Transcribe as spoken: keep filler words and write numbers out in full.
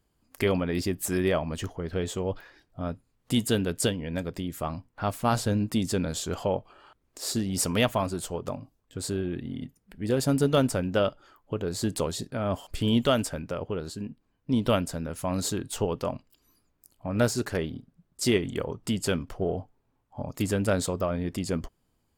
给我们的一些资料，我们去回推说，呃，地震的震源那个地方，它发生地震的时候是以什么样方式戳动，就是以比较像正断层的，或者是走呃平移断层的，或者是逆断层的方式戳动。哦，那是可以借由地震波，哦，地震站收到那些地震波